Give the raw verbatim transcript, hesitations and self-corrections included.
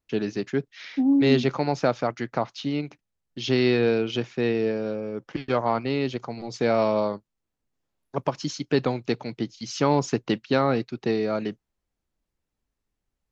j'ai les études. Mais j'ai commencé à faire du karting. J'ai euh, j'ai fait euh, plusieurs années. J'ai commencé à, à participer dans des compétitions. C'était bien et tout est allé